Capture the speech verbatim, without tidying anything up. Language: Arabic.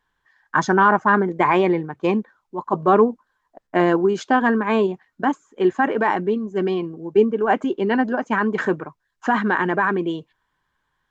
عشان اعرف اعمل دعايه للمكان واكبره، آه، ويشتغل معايا. بس الفرق بقى بين زمان وبين دلوقتي ان انا دلوقتي عندي خبره، فاهمه انا بعمل ايه.